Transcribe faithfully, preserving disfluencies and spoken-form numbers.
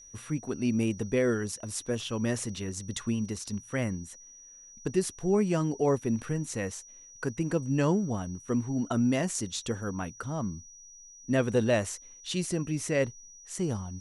frequently made the bearers of special messages between distant friends. But this poor young orphan princess could think of no one from whom a message to her might come. Nevertheless, she simply said, "Say on,